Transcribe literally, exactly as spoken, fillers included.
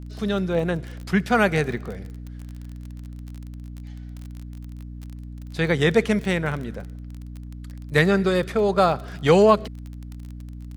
구 년도에는 불편하게 해드릴 거예요. 저희가 예배 캠페인을 합니다. 내년도의 표가 여호와께